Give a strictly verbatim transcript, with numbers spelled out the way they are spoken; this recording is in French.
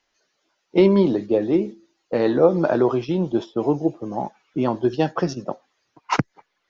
Émile Gallé est l'homme à l'origine de ce regroupement et en devient président.